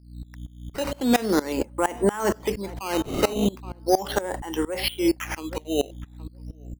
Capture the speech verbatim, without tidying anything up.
Christian memory, right now it signifies saving water and refuge from the war.